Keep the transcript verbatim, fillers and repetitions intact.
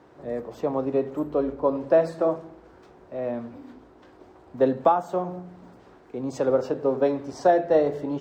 eh, possiamo dire tutto il contesto eh, del passo che inizia al versetto ventisette e finisce